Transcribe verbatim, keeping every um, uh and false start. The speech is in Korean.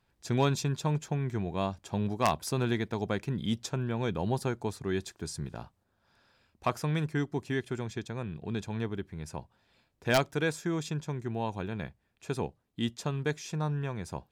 증원 신청 총 규모가 정부가 앞서 늘리겠다고 밝힌 이천 명을 넘어설 것으로 예측됐습니다. 박성민 교육부 기획조정실장은 오늘 정례브리핑에서 대학들의 수요 신청 규모와 관련해 최소 이천백오십 명에서